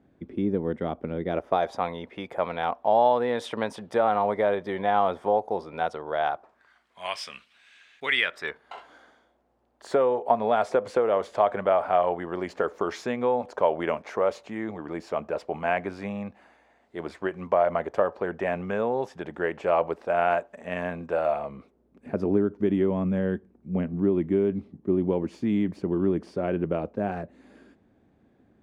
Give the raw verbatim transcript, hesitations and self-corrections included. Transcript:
E P that we're dropping. We got a five song E P coming out. All the instruments are done. All we got to do now is vocals, and that's a wrap. Awesome. What are you up to? So on the last episode, I was talking about how we released our first single. It's called We Don't Trust You. We released it on Decibel Magazine. It was written by my guitar player, Dan Mills. He did a great job with that. And um, has a lyric video on there. Went really good, really well received. So we're really excited about that.